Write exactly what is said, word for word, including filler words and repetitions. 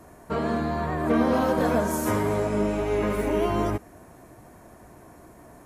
Foda-se.